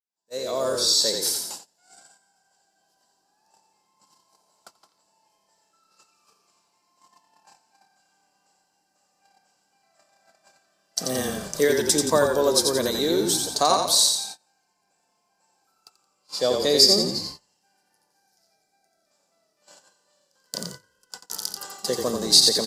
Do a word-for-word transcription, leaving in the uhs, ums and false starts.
They are safe. And here are the two-part bullets we're going to use. The tops, shell casing. Take one of these, stick them